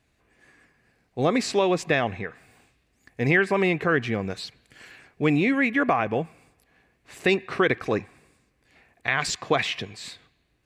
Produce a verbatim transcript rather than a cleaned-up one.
Well, let me slow us down here. And here's, let me encourage you on this. When you read your Bible, think critically. Ask questions.